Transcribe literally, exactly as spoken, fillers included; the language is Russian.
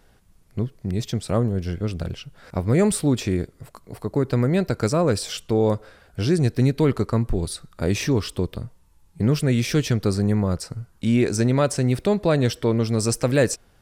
Ну, не с чем сравнивать, живешь дальше. А в моем случае в, в какой-то момент оказалось, что жизнь — это не только композ, а еще что-то. И нужно еще чем-то заниматься. И заниматься не в том плане, что нужно заставлять